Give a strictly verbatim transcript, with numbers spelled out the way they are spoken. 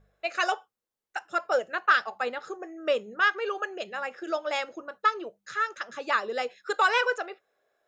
นะคะแล้วพอเปิดหน้าต่างออกไปนะคือมันเหม็นมากไม่รู้มันเหม็นอะไรคือโรงแรมคุณมันตั้งอยู่ข้างถังขยะหรืออะไรคือตอนแรกว่าจะไม่